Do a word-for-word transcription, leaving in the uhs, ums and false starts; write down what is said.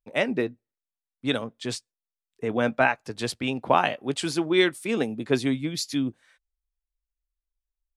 ended, you know, just it went back to just being quiet, which was a weird feeling because you're used to